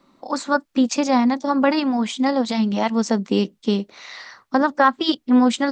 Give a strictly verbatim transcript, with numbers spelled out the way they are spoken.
उस वक़्त पीछे जाए ना तो हम बड़े इमोशनल हो जाएँगे यार वो सब देख के। मतलब काफ़ी इमोशनल